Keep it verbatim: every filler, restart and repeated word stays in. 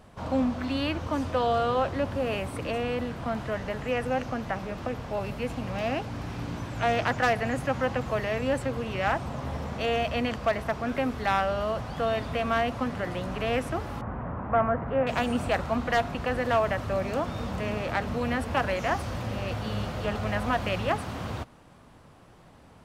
cumplir con todo lo que es el control del riesgo del contagio por COVID diecinueve eh, a través de nuestro protocolo de bioseguridad, eh, en el cual está contemplado todo el tema de control de ingreso. Vamos eh, a iniciar con prácticas de laboratorio de algunas carreras eh, y, y algunas materias.